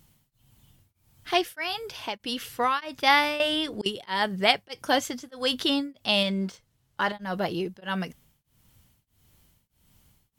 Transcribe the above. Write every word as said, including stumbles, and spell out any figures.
Hey friend, happy Friday. We are that bit closer to the weekend, and I don't know about you, but I'm